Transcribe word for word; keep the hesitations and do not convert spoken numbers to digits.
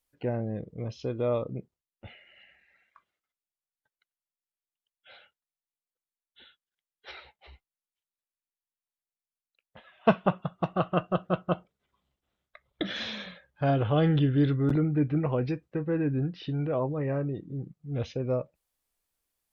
Yani mesela herhangi bir bölüm dedin, Hacettepe dedin. Şimdi ama yani mesela